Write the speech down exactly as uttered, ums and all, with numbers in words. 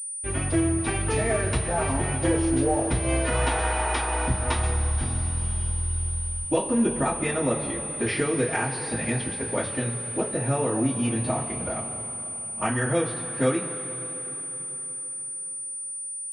Tear down this wall. Welcome to Propaganda Loves You, the show that asks and answers the question, what the hell are we even talking about? I'm your host, Cody.